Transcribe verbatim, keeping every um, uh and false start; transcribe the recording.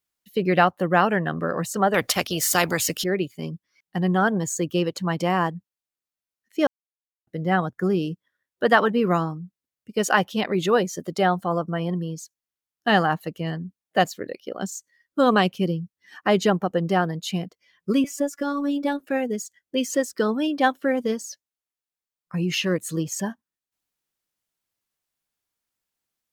figured out the router number or some other techie cybersecurity thing and anonymously gave it to my dad. I feel up and down with glee, but that would be wrong, because I can't rejoice at the downfall of my enemies. I laugh again. That's ridiculous. Who am I kidding? I jump up and down and chant, Lisa's going down for this. Lisa's going down for this. Are you sure it's Lisa?